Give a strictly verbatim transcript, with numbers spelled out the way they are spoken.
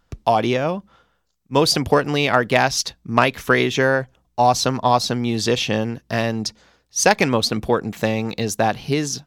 audio. Most importantly, our guest, Mike Frazier, awesome, awesome musician. And second most important thing is that his